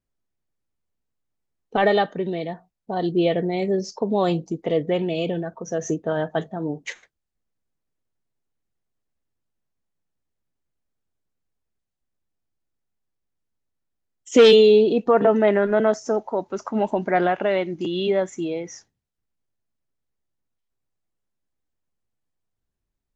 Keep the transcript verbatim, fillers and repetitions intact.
Para la primera, para el viernes es como veintitrés de enero, una cosa así, todavía falta mucho. Sí, y por lo menos no nos tocó pues como comprar las revendidas y eso.